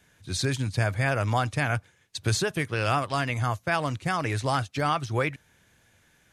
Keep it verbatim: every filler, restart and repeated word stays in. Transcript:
decisions have had on Montana, specifically outlining how Fallon County has lost jobs, wage